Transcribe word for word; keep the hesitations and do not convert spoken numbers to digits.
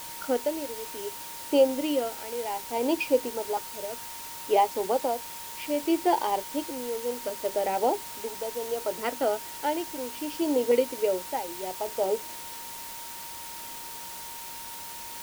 खत निर्मिती, सेंद्रिय आणि रासायनिक शेतीमधला फरक, यासोबतच शेतीचं आर्थिक नियोजन कसं करावं, दुग्धजन्य पदार्थ आणि कृषीशी निगडित व्यवसाय याबद्दल